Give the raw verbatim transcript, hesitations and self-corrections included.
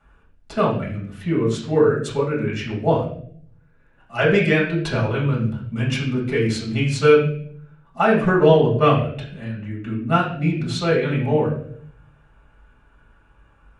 Tell me in the fewest words what it is you want." I began to tell him and mention the case, and he said, "I have heard all about it, and you do not need to say any more."